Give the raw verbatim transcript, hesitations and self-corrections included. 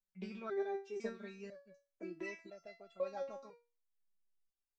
Deal वगैरह अच्छी चल रही है, देख लेते कुछ हो जाता तो।